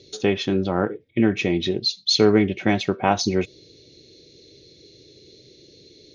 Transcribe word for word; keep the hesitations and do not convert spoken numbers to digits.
stations are interchanges, serving to transfer passengers